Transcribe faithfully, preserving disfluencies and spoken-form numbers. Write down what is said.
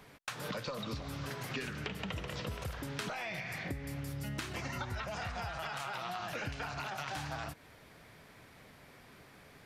I tell him this one. Get it. Bang!